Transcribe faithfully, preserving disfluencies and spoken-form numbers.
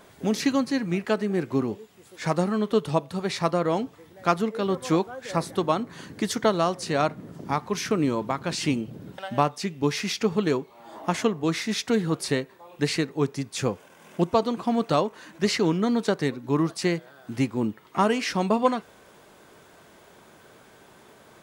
মুন্সিগঞ্জের মীর কাদিমের গরু সাধারণত ধবধবে সাদা রং, কাজল কালো চোখ, স্বাস্থ্যবান, কিছুটা লালচে আর আকর্ষণীয় বাঁকা শিং। বাহ্যিক বৈশিষ্ট্য হলেও আসল বৈশিষ্ট্যই হচ্ছে দেশের ঐতিহ্য। উৎপাদন ক্ষমতাও দেশে অন্যান্য জাতের গরুর চেয়ে দ্বিগুণ। আর এই সম্ভাবনা